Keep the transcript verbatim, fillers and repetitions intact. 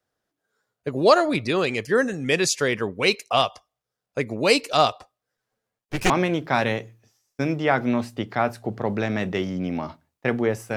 Like, what are we doing? If you're an administrator, wake up. Like, wake up. Because... Oamenii care sunt diagnosticați cu probleme de inimă trebuie să